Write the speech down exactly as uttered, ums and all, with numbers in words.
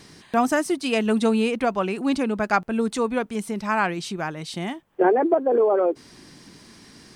ဒေါက်ဆန်းစုကြည်ရဲ့လုံခြုံရေးအတွက်ပေါ့လေဦးဝင်းထိန်တို့ဘက်ကဘယ်လိုကြိုးပြီးတော့ပြင်ဆင်ထားတာတွေရှိပါလဲရှင်ဒါနဲ့ပတ်သက်လို့ကတော့